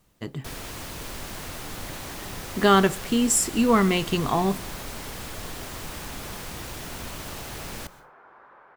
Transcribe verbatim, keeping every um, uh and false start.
God of peace, you are making all